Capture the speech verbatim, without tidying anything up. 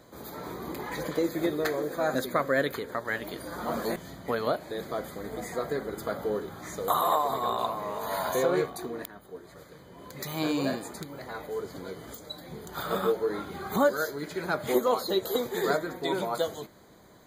Just in case we get a little other class. That's proper etiquette, proper etiquette. Wait, what? They have five twenty pieces out there, but it's five forty. So oh. They only have two and a half forties right there. Dang. That's two and a half forties in nuggets. Of what we're eating. What? We're, we're each going to have four boxes. We're having four boxes.